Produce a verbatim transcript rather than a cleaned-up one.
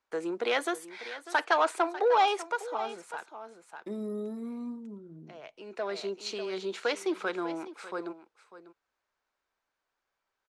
das empresas, das empresas só que elas são bué espaçosas, sabe? sabe? Hum. É, então a gente, então a gente foi assim, foi no, foi no, foi no